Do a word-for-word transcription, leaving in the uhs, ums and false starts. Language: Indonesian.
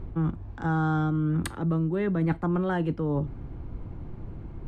um, abang gue banyak temen lah gitu.